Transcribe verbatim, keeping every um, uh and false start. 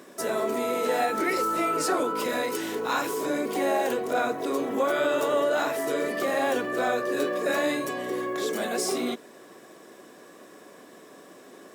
Tell me everything's okay. I forget about the world, I forget about the pain. 'Cause when I see